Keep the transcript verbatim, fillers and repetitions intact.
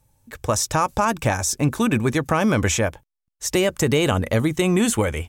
plus top podcasts included with your Prime membership. Stay up to date on everything newsworthy